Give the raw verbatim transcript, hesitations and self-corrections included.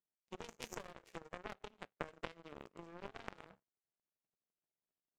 This is uh, true. A lot thing happen, then you, you move on, no?